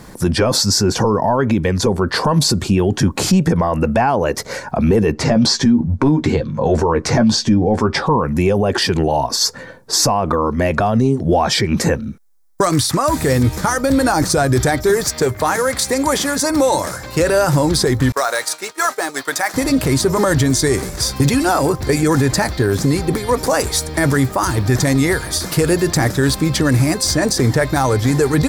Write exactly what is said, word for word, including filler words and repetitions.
The justices heard arguments over Trump's appeal to keep him on the ballot amid attempts to boot him over attempts to overturn the election loss. Sagar Meghani, Washington. From smoke and carbon monoxide detectors to fire extinguishers and more, Kidde Home Safety products keep your family protected in case of emergencies. Did you know that your detectors need to be replaced every five to ten years? Kidde detectors feature enhanced sensing technology that reduces